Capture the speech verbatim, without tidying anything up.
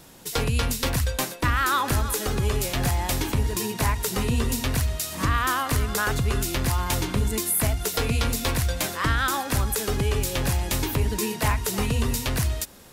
I want to live and feel to be back to me. I'll live my dream while music set me free. I want to live and feel to be back to me.